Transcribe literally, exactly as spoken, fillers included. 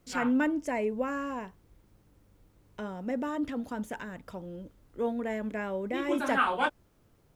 ฉันมั่นใจว่าแม่บ้านทำความสะอาดของโรงแรมเราได้จัด